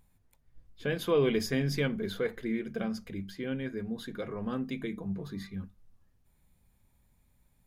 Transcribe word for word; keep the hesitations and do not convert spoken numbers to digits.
Ya en su adolescencia empezó a escribir transcripciones de música romántica y composición.